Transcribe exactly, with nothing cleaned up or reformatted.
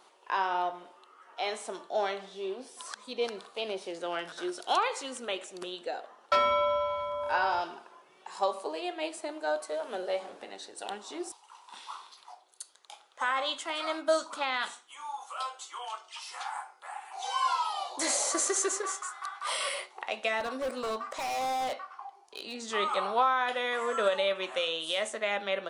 um, and some orange juice. He didn't finish his orange juice. Orange juice makes me go. Um, hopefully it makes him go too. I'm gonna let him finish his orange juice. Potty training boot camp. You've earned your jam badge. I got him his little pad. He's drinking water. We're doing everything. Yesterday I made him a